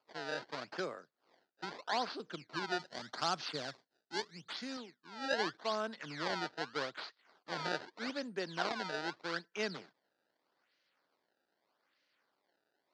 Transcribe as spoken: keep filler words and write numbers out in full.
restaurateur. He's also competed on Top Chef, written two really fun and wonderful books, and has even been nominated for an Emmy.